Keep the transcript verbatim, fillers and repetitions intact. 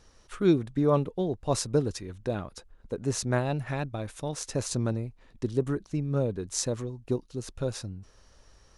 proved beyond all possibility of doubt that this man had by false testimony deliberately murdered several guiltless persons.